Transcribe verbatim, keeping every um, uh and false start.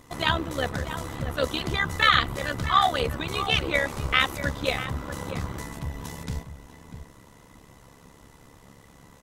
Down delivers. So get here fast, and as always, when you get here, ask for Kim.